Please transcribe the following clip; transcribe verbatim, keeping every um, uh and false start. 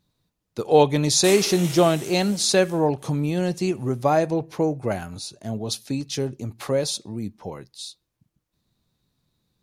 The organization joined in several community revival programs and was featured in press reports.